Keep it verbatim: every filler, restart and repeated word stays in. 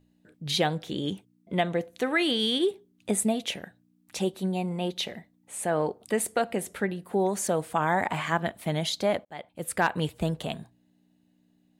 junkie. Number three is nature, taking in nature. So this book is pretty cool so far. I haven't finished it, but it's got me thinking.